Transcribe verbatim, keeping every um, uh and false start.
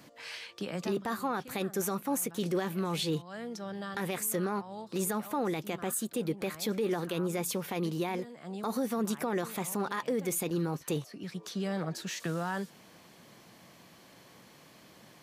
Les parents apprennent aux enfants ce qu'ils doivent manger. Inversement, les enfants ont la capacité de perturber l'organisation familiale en revendiquant leur façon à eux de s'alimenter.